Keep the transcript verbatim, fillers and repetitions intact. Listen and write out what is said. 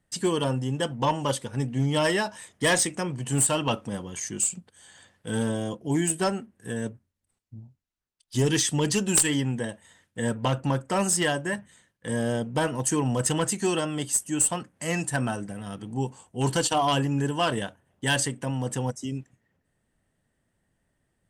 öğrendiğinde bambaşka, hani dünyaya gerçekten bütünsel bakmaya başlıyorsun. Ee, o yüzden e, yarışmacı düzeyinde e, bakmaktan ziyade e, ben atıyorum matematik öğrenmek istiyorsan en temelden abi, bu ortaçağ alimleri var ya, gerçekten matematiğin